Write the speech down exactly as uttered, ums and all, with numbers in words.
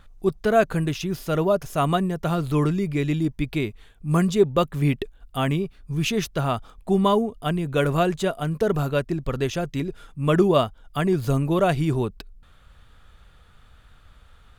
उत्तराखंडशी सर्वात सामान्यतः जोडली गेलेली पिके म्हणजे बकव्हीट आणि विशेषतः कुमाऊँ आणि गढवालच्या अंतर्भागातील प्रदेशातील मडुवा आणि झंगोरा ही होत.